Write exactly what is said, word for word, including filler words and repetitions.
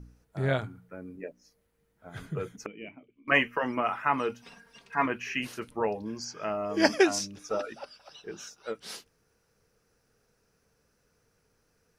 yeah, um, then yes. Um, but uh, yeah, made from uh, hammered, hammered sheet of bronze, um, yes. and uh, it's. Uh,